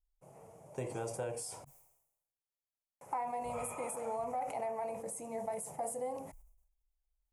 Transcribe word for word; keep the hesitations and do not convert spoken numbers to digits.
Thank you, Aztecs. Hi, my name is Paisley Wollenbrock, and I'm running for Senior Vice President.